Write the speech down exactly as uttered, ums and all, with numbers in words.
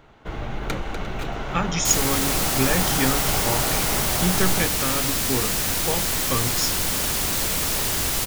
Adicione Black Young Rock interpretado por Pop Punks.